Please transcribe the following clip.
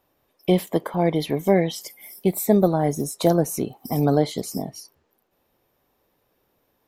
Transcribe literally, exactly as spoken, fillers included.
If the card is reversed, it symbolizes jealousy and maliciousness.